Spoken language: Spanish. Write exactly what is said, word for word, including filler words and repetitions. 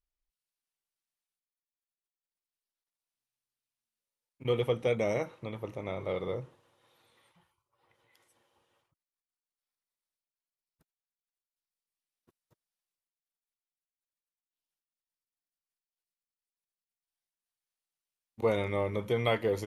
No le falta nada, no le falta nada, la verdad. Bueno, no, no tiene nada que ver.